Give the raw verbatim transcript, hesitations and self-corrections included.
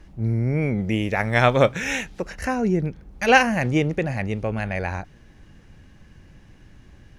อืมดีจังครับตข้าวเย็นแล้วอาหารเย็นนี่เป็นอาหารเย็นประมาณไหนล่ะครับ